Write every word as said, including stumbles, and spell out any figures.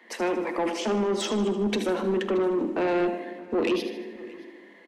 Zwar bei Kopfstand haben wir uns schon so gute Sachen mitgenommen, äh, wo ich